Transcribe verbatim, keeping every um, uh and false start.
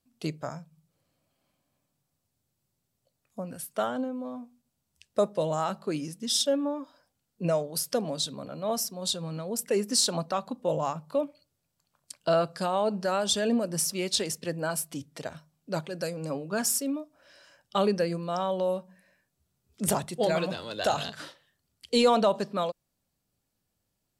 tipa onda stanemo, pa polako izdišemo na usta, možemo na nos, možemo na usta, izdišemo tako polako kao da želimo da svijeća ispred nas titra. Dakle, da ju ne ugasimo, ali da ju malo zatitramo. Umrdamo, da. Tako. I onda opet malo